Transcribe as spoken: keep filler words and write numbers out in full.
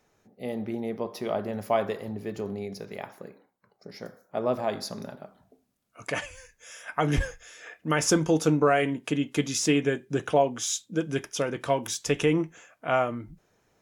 and being able to identify the individual needs of the athlete, for sure. I love how you sum that up. Okay. I'm my simpleton brain. Could you could you see the the clogs the, the sorry the cogs ticking? Um,